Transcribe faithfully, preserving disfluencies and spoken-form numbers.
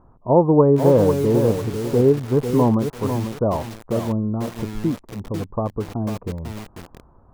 All the way there, David had saved this moment for himself, struggling not to speak until the proper time came.